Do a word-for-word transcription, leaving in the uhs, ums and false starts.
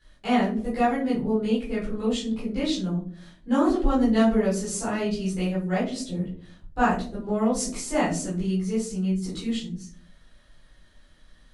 and the government will make their promotion conditional not upon the number of societies they have registered, but the moral success of the existing institutions.